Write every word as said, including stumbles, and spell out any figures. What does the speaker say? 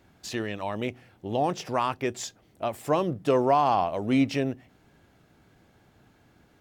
Syrian army launched rockets uh, from Daraa, a region